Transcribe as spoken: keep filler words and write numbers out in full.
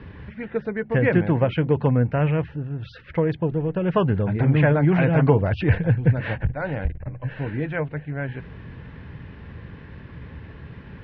chwilkę sobie powiemy. Ten tytuł waszego komentarza wczoraj spowodował telefony do mnie. Ja musiałem już reagować. Tam był znak zapytania i pan odpowiedział w takim razie.